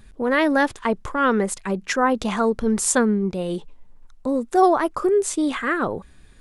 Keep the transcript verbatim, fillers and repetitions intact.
When I left, I promised I'd try to help him someday, although I couldn't see how.